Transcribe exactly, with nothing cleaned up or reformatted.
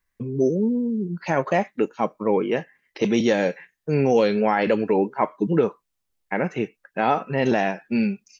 muốn khao khát được học rồi á, thì bây giờ ngồi ngoài đồng ruộng học cũng được. À, nói thiệt đó, nên là ừ,